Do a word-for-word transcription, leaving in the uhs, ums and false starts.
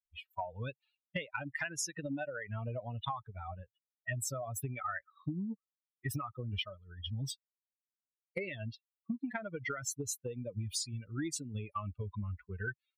you should follow it. Hey, I'm kind of sick of the meta right now and I don't want to talk about it. And so I was thinking, all right, who is not going to Charlotte Regionals? And who can kind of address this thing that we've seen recently on Pokemon Twitter,